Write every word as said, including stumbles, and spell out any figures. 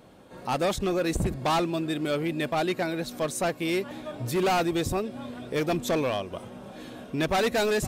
आदर्श नगर स्थित बाल मंदिर में अभी नेपाली कांग्रेस पर्सा के जिला अधिवेशन एकदम चल रहा बा। नेपाली कांग्रेस